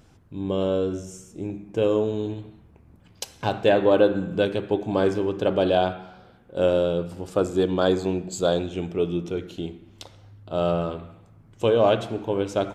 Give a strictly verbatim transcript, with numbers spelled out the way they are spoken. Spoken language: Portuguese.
Mas então até agora, daqui a pouco mais eu vou trabalhar, uh, vou fazer mais um design de um produto aqui. Uh, foi ótimo conversar com